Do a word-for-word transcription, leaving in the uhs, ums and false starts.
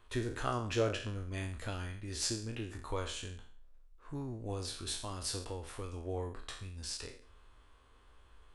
To the calm judgment of mankind is submitted the question, who was responsible for the war between the states?